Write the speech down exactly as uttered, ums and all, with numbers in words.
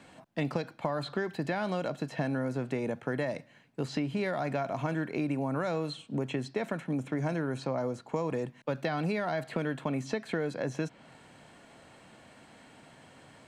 And click Parse Group to download up to ten rows of data per day. You'll see here I got one hundred eighty-one rows, which is different from the three hundred or so I was quoted. But down here I have two hundred twenty-six rows as this